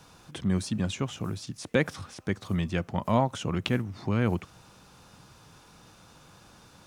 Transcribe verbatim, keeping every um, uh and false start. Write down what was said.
mais aussi bien sûr sur le site Spectre, spectre media point org, sur lequel vous pourrez retrouver